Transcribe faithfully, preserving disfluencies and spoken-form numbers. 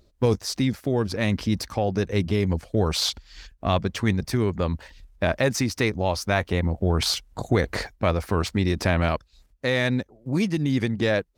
both Steve Forbes and Keats called it a game of horse uh, between the two of them. Uh, N C State lost that game of horse quick by the first media timeout. And we didn't even get